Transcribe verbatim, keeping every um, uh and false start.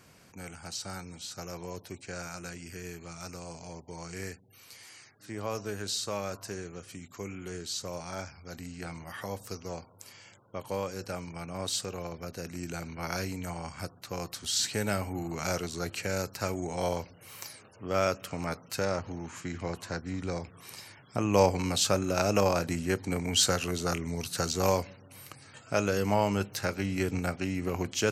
الحسن صلواتک علیه و علی آبائه فی هذه الساعة و فی کل ساعة ولیا و حافظا و قائدا و ناصرا و دلیلا و عینا حتی تسکنه ارضک طوعا و تمتعه فیها طویلا. اللهم صل علی علی ابن موسی الرضا المرتضی الامام التقی النقی و حجت